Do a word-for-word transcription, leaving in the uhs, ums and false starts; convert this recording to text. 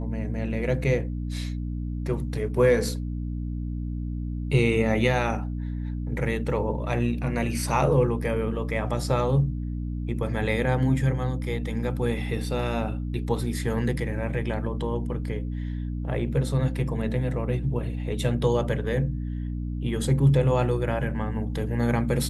Me, me alegra que, que usted pues eh, haya retro al- analizado lo que, ha- lo que ha pasado y pues me alegra mucho, hermano, que tenga pues esa disposición de querer arreglarlo todo porque hay personas que cometen errores pues echan todo a perder y yo sé que usted lo va a lograr, hermano. Usted es una gran persona.